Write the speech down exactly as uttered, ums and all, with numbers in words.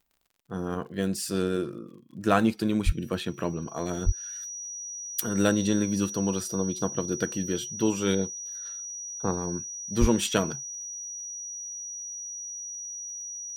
Więc dla nich to nie musi być właśnie problem, ale dla niedzielnych widzów to może stanowić naprawdę taki, wiesz, duży, um, dużą ścianę.